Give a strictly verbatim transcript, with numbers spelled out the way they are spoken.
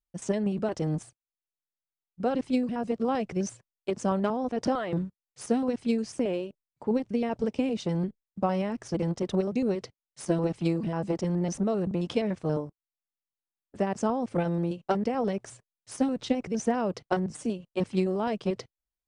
Sony buttons. But if you have it like this, it's on all the time, so if you say, quit the application, by accident it will do it, so if you have it in this mode be careful. That's all from me and Alex, so check this out and see if you like it.